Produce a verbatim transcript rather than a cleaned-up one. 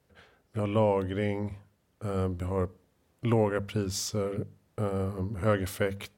Vi har lagring, vi har låga priser, hög effekt